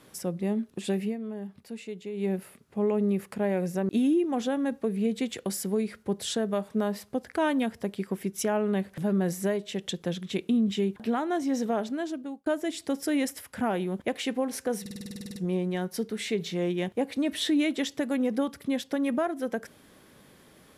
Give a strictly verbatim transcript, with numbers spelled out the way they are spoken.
sobie, że wiemy, co się dzieje w Polonii, w krajach zamiast i możemy powiedzieć o swoich potrzebach na spotkaniach takich oficjalnych w em es zecie czy też gdzie indziej. Dla nas jest ważne, żeby ukazać to, co jest w kraju, jak się Polska zmienia, co tu się dzieje. Jak nie przyjedziesz, tego nie dotkniesz, to nie bardzo tak